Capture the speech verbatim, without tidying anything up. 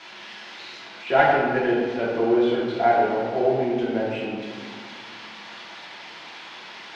Jack admitted that the wizards added a whole new dimension